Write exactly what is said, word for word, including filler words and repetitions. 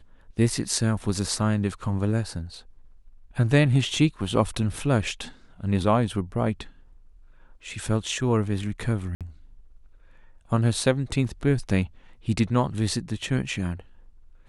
This itself was a sign of convalescence. And then his cheek was often flushed, and his eyes were bright. She felt sure of his recovering. On her seventeenth birthday, he did not visit the churchyard.